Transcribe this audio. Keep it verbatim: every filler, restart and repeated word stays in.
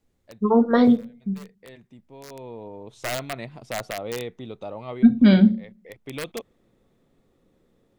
El, No manches. literalmente el tipo sabe manejar, o sea, sabe pilotar un avión porque Ujú. es, es piloto